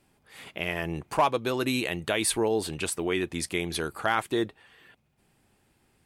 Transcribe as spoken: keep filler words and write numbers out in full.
And probability and dice rolls and just the way that these games are crafted,